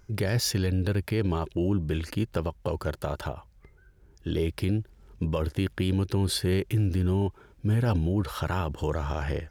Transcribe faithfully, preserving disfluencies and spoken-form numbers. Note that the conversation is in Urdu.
گیس سلنڈر کے معقول بل کی توقع کرتا تھا، لیکن بڑھتی قیمتوں سے ان دنوں میرا موڈ خراب ہو رہا ہے۔